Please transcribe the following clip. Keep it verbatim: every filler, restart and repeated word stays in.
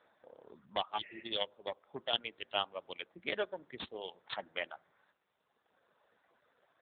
বাহাদুরি অথবা ফুটানি যেটা আমরা বলে থাকি এরকম কিছু থাকবে না।